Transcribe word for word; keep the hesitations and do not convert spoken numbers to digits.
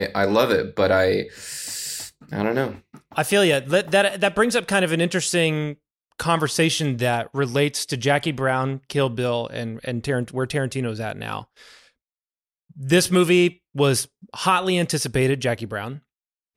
I love it, but I, I don't know. I feel you. That, that, that brings up kind of an interesting conversation that relates to Jackie Brown, Kill Bill, and, and Tarant- where Tarantino's at now. This movie was hotly anticipated, Jackie Brown.